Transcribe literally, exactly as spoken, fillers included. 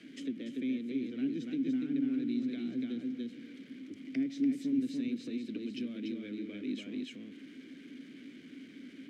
that that fan is. And I just think that I'm one of these guys that's, that's actually from the same place that the majority of everybody is from.